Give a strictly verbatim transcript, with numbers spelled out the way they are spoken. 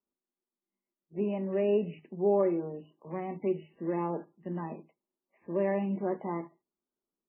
The enraged warriors rampaged throughout the night, swearing to attack